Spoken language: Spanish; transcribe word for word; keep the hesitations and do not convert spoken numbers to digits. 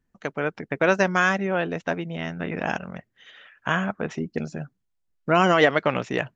Que acuérdate- ¿Te acuerdas de Mario? Él está viniendo a ayudarme. Ah, pues sí, que no sé. No, no, ya me conocía.